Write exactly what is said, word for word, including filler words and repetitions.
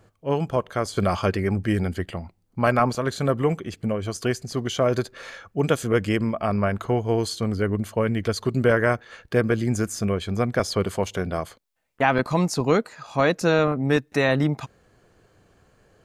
eurem Podcast für nachhaltige Immobilienentwicklung. Mein Name ist Alexander Blunk, ich bin euch aus Dresden zugeschaltet und dafür übergeben an meinen Co-Host und sehr guten Freund Niklas Guttenberger, der in Berlin sitzt und euch unseren Gast heute vorstellen darf. Ja, willkommen zurück. Heute mit der lieben